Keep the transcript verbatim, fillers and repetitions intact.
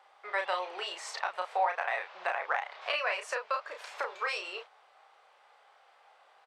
Or the least of the four that I that I read. Anyway, so book three